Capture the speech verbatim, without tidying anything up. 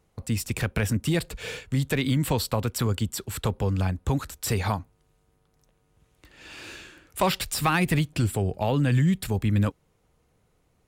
Statistiken präsentiert. Weitere Infos dazu gibt es auf toponline punkt c h. Fast zwei Drittel von allen Leuten, die bei einem